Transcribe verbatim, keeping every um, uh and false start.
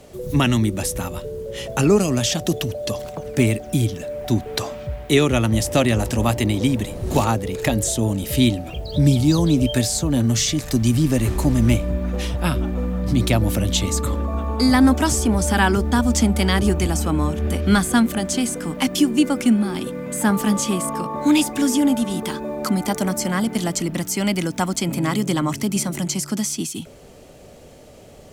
Ma non mi bastava. Allora ho lasciato tutto per il tutto. E ora la mia storia la trovate nei libri, quadri, canzoni, film. Milioni di persone hanno scelto di vivere come me. Ah, mi chiamo Francesco. L'anno prossimo sarà l'ottavo centenario della sua morte, ma San Francesco è più vivo che mai. San Francesco, un'esplosione di vita. Comitato Nazionale per la celebrazione dell'ottavo centenario della morte di San Francesco d'Assisi.